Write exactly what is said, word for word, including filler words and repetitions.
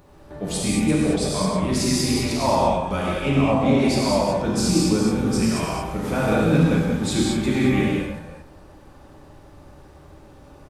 Of stuur e-pos aan W C C S A by N A B S A punt C O punt Z A vir verdere inligting besoek W W W punt